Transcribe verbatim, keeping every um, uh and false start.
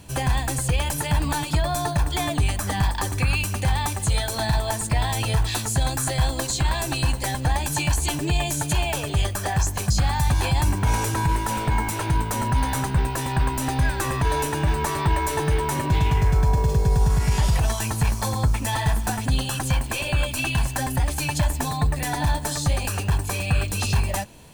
Сердце мое для лета открыто, тело ласкает солнце лучами. Давайте все вместе лето встречаем. Откройте окна, распахните двери, в глазах сейчас мокро, в душе метели.